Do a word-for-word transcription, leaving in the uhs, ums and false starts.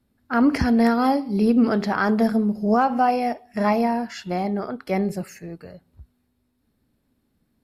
Am Kanal leben unter anderem Rohrweihe, Reiher, Schwäne und Gänsevögel.